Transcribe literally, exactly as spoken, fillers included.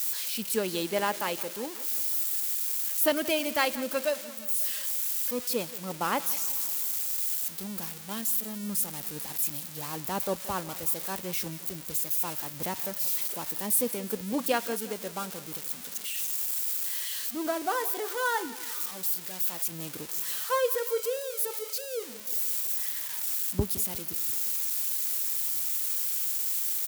Și ți-o iei de la taică tu? Să nu te iei de taică, nu, că, că... Că ce, mă bați? Dunga albastră nu s-a mai putut abține. I-a dat o palmă peste carte și un pumn peste falca dreaptă, cu atâta sete încât Buchi a căzut de pe bancă direct în tufiș. Dunga albastră, hai! Au strigat frații negru. Hai să fugim, să fugim! Buchi s-a ridicat.